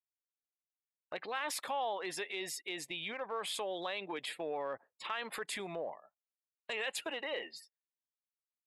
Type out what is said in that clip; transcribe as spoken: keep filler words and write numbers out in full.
Like, last call is is is the universal language for time for two more. Like, that's what it is.